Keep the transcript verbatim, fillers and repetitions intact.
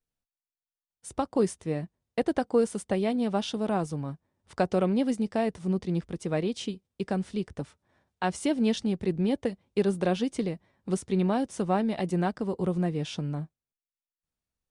Спокойствие – это такое состояние вашего разума, в котором не возникает внутренних противоречий и конфликтов, а все внешние предметы и раздражители воспринимаются вами одинаково уравновешенно.